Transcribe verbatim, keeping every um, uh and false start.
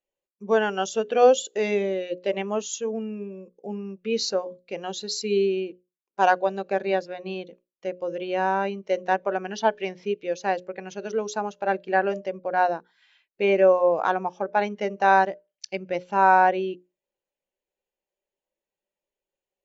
Bueno, nosotros eh, tenemos un, un piso que no sé si para cuándo querrías venir. Te podría intentar, por lo menos al principio, ¿sabes? Porque nosotros lo usamos para alquilarlo en temporada, pero a lo mejor para intentar empezar y